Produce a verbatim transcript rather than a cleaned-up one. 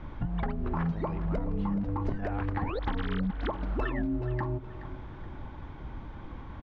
Attack.